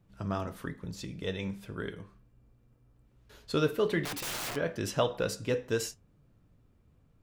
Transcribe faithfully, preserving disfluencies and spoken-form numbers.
amount of frequency getting through. So the filter detail project has helped us get this